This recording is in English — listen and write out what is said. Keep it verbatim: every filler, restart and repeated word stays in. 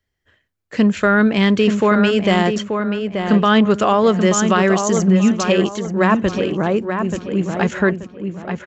Confirm, Andy, Confirm, for me that, Andy, for me that combined with all of this, viruses mutate rapidly, right? Rapidly, we've, we've, I've heard, we've, I've